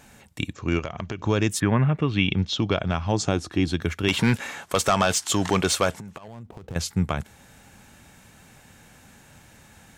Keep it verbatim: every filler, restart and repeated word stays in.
Die frühere Ampelkoalition hatte sie im Zuge einer Haushaltskrise gestrichen, was damals zu bundesweiten Bauernprotesten bei